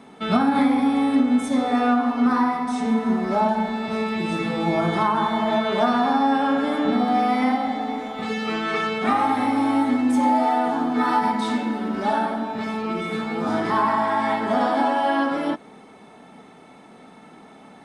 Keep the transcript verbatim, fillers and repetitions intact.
Run and tell my true love he's the one I love in bed. Run and tell my true love he's the one I